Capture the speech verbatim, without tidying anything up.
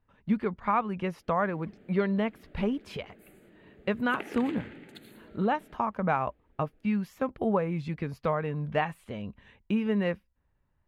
you could probably get started with your next paycheck, if not sooner. Let's talk about a few simple ways you can start investing, even if